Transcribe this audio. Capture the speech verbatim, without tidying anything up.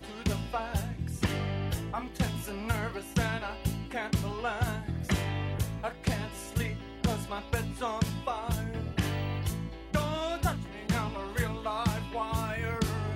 To the facts, I'm tense and nervous and I can't relax. I can't sleep cause my bed's on fire. Don't touch me, I'm a real live wire.